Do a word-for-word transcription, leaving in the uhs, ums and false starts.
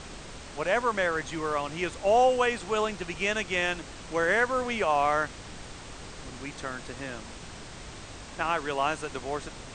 whatever marriage you are on, he is always willing to begin again wherever we are when we turn to him. Now, I realize that divorce